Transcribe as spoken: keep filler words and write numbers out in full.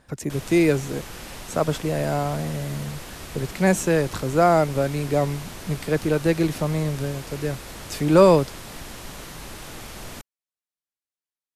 חצי דתי, אז סבא שלי היה בבית כנסת, חזן, ואני גם נקראתי לדגל לפעמים, ואתה יודע, תפילות.